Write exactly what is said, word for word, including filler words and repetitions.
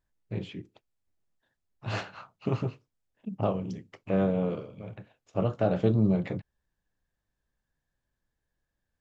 ماشي. هقول لك آه، اتفرجت على فيلم كان